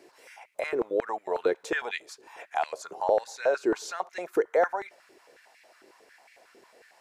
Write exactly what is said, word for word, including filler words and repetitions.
and Water World activities. Allison Hall says there's something for every